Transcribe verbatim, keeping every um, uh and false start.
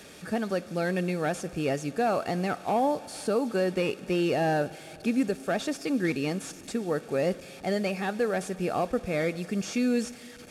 You kind of like learn a new recipe as you go, and they're all so good. They they uh, give you the freshest ingredients to work with, and then they have the recipe all prepared. You can choose